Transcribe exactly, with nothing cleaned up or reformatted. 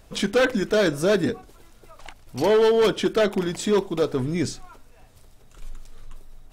Читак летает сзади. Во-во-во, Читак улетел куда-то вниз.